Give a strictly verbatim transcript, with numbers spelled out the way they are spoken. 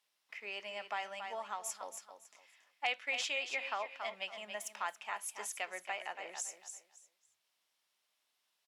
creating a bilingual household. I appreciate your help in making this podcast discovered by others.